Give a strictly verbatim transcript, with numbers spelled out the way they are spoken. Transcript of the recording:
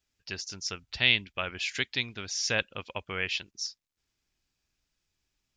distance obtained by restricting the set of operations.